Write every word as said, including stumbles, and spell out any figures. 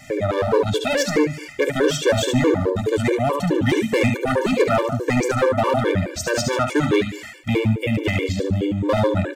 especially if they're stressing you, because we often rethink or think about the things that are bothering us. That's not truly being engaged and being well.